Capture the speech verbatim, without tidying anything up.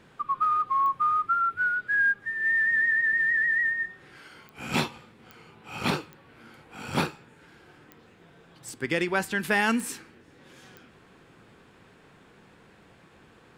Spaghetti Western fans?